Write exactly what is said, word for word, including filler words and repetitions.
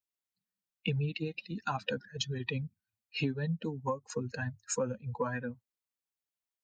Immediately after graduating, he went to work full-time for the "Inquirer".